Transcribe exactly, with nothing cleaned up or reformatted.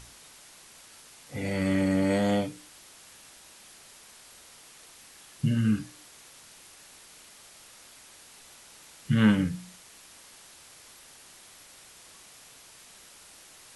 へえ。うん。うん。